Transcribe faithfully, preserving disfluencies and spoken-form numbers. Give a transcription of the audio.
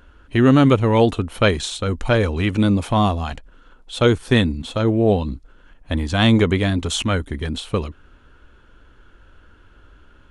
He remembered her altered face, so pale even in the firelight, so thin, so worn, and his anger began to smoke against Philip.